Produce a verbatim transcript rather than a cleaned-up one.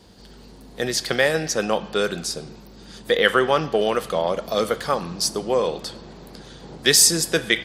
And his commands are not burdensome, for everyone born of God overcomes the world. This is the victory